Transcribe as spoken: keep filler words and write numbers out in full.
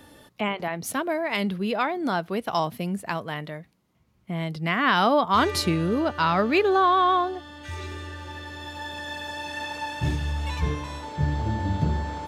And I'm Summer, and we are in love with all things Outlander. And now, on to our read-along.